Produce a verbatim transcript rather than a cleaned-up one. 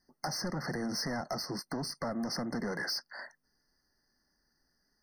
hace referencia a sus dos bandas anteriores.